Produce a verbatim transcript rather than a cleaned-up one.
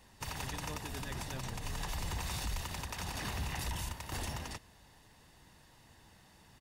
We can go to the next level.